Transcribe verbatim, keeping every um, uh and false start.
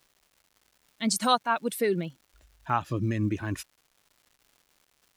And you thought that would fool me? Half of men behind...